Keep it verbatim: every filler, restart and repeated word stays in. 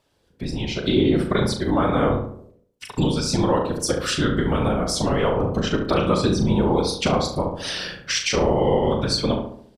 Пізніше. І, в принципі, в мене ну, за сім років цих в шлюбі в мене саме уявлення про шлюб теж досить змінювалось часто, що десь воно